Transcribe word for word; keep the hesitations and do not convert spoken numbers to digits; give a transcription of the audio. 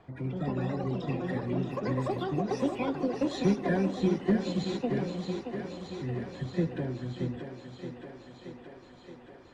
C'est